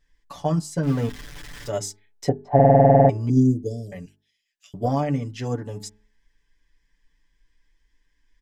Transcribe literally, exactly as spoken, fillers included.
constantly us to take new wine, wine in Jordan